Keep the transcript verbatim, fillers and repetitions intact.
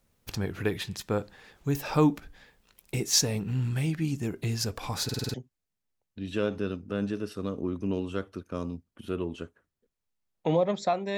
to make predictions, but with hope, it's saying maybe there is a possibility. Rica ederim. Bence de sana uygun olacaktır Kaan'ım. Güzel olacak. Umarım sen de